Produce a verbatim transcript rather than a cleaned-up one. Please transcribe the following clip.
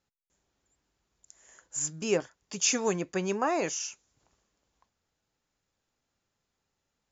сбер ты чего не понимаешь